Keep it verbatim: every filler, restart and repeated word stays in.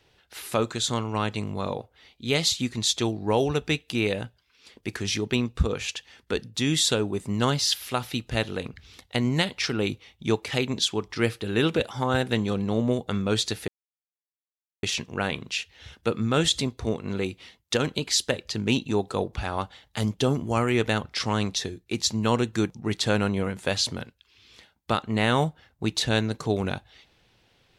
Focus on riding well. Yes, you can still roll a big gear because you're being pushed, but do so with nice fluffy pedaling, and naturally your cadence will drift a little bit higher than your normal and most efficient range. But most importantly, don't expect to meet your goal power, and don't worry about trying to. It's not a good return on your investment. But now we turn the corner.